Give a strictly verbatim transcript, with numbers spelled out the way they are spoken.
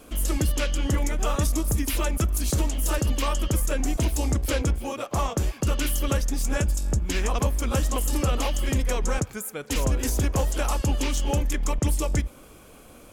Du mich betteln, Junge, ich nutz die zweiundsiebzig Stunden Zeit und warte, bis dein Mikrofon gepfändet wurde. Ah, das ist vielleicht nicht nett, nee, aber vielleicht machst du dann auch weniger Rap. Das wär toll. Ich, ich leb auf der Aperol-Spur und geb gottlos Lobby.